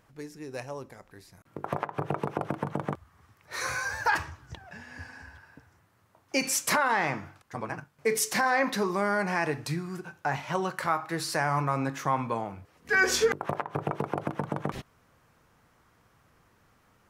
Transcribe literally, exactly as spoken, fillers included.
Basically the helicopter sound. It's time! Trombonana. It's time to learn how to do a helicopter sound on the trombone.